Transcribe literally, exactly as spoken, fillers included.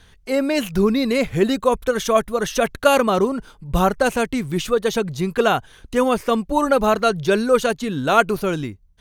M S धोनीने helicopter शॉटवर षटकार मारून भारतासाठी विश्वचषक जिंकला तेव्हा संपूर्ण भारतात जल्लोषाची लाट उसळली.